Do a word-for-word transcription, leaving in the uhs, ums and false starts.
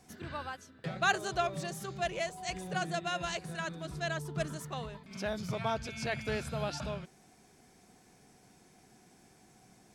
spróbować. Bardzo dobrze, super jest, ekstra zabawa, ekstra atmosfera, super zespoły. Chciałem zobaczyć, jak to jest na masztowie.